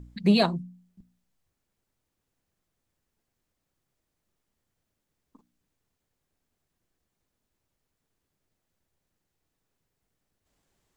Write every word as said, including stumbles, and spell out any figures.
दिया।